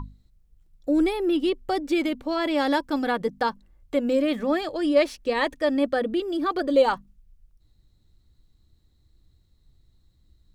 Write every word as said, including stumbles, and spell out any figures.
उ'नें मिगी भज्जे दे फुहारे आह्‌ला कमरा दित्ता ते मेरे रोहें होइयै शकैत करने पर बी निं हा बदलेआ।